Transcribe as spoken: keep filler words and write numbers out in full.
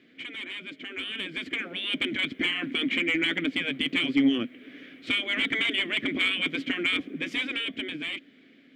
That has this turned on is this going to roll up into its power function. You're not going to see the details you want. So we recommend you recompile with this turned off. This is an optimization.